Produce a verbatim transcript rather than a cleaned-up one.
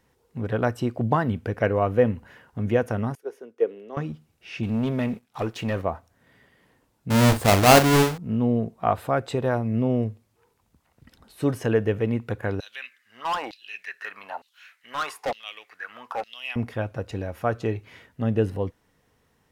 relației cu banii pe care o avem în viața noastră suntem noi și nimeni altcineva. Nu salariul, nu afacerea, nu sursele de venit pe care le avem, noi le determinăm. Noi stăm la locul de muncă, noi am creat acele afaceri, noi dezvoltăm.